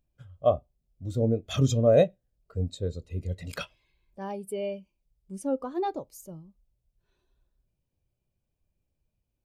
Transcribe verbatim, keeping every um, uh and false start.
아, 무서우면 바로 전화해. 근처에서 대기할 테니까. 나 이제 무서울 거 하나도 없어.